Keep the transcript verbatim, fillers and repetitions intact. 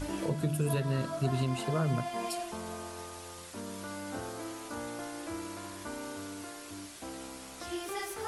O kültür üzerine diyebileceğim bir şey var mı?